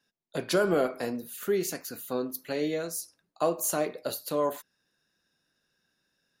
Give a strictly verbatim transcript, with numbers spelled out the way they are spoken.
A drummer and three saxophone players outside a store.